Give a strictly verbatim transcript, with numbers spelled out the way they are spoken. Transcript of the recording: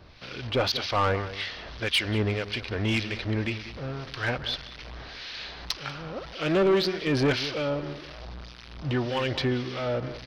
uh, justifying that you're meeting a particular need in a community, uh, perhaps. Uh, another reason is if um, you're wanting to um,